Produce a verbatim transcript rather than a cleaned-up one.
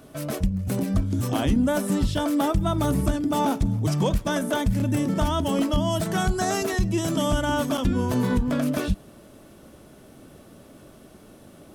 Ainda se chamava Macemba, os cotais acreditavam e nós que nem ignorávamos.